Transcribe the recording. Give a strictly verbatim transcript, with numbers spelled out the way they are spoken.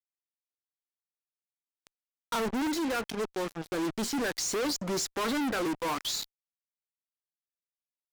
Alguns illots rocosos de difícil accés disposen d'heliports.